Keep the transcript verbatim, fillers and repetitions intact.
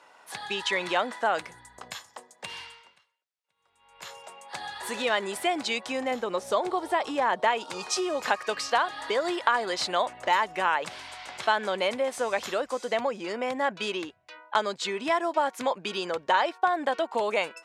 featuring Young Thug。次はにせんじゅうきゅうねんどの Song of the Year だいいちいを獲得した Billie Eilish の Bad Guy。ファンの年齢層が広いことでも有名なビリー。あのジュリア・ロバーツもビリーの大ファンだと公言。